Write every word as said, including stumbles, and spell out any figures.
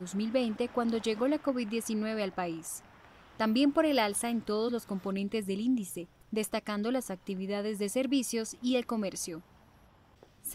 dos mil veinte, cuando llegó la COVID diecinueve al país. También por el alza en todos los componentes del índice, destacando las actividades de servicios y el comercio.